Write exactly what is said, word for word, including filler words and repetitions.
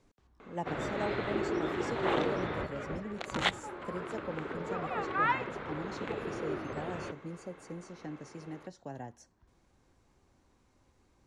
La parcel·la ocupa una superfície total de vint-i-tres mil vuit-cents tretze coma quinze metres quadrats, amb una superfície edificada de set mil set-cents seixanta-sis metres quadrats.